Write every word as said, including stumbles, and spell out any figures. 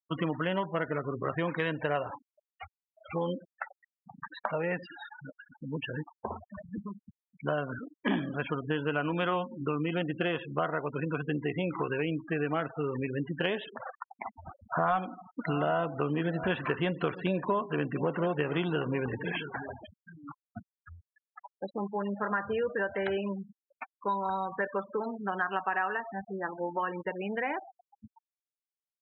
Último pleno para que la corporación quede enterada. Son, esta vez, muchas, ¿eh? Las resoluciones de la número dos mil veintitrés barra cuatrocientos setenta y cinco de veinte de marzo de dos mil veintitrés a la dos mil veintitrés setecientos cinco de veinticuatro de abril de dos mil veintitrés. És un punt informatiu, però tinc com per costum donar la paraula si algú vol intervindre.